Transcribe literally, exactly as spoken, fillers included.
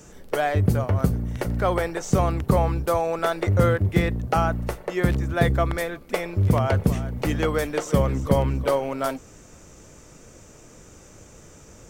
Right on. Cause when the sun come down and the earth get hot, the earth is like a melting pot. Till when the sun come down and